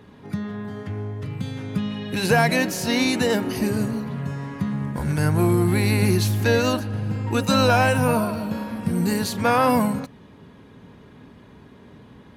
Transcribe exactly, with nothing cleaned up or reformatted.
'Cause I could see them hues. My memory is filled with the light heart in this mountain.